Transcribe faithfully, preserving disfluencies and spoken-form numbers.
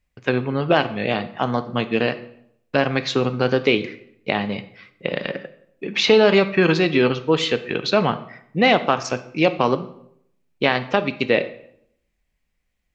Tabii bunu vermiyor yani anladığıma göre vermek zorunda da değil. Yani e, bir şeyler yapıyoruz ediyoruz boş yapıyoruz ama ne yaparsak yapalım yani tabii ki de